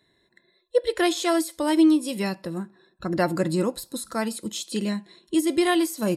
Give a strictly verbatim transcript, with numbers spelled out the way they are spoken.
И прекращалась в половине девятого, когда в гардероб спускались учителя и забирали свои